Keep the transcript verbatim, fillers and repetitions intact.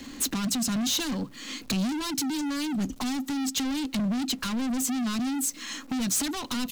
Sponsors on the show. Do you want to be aligned with all things joy and reach our listening audience? We have several options